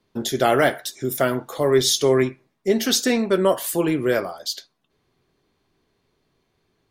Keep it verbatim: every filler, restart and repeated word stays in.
to direct, who found Corey's story interesting but not fully realized.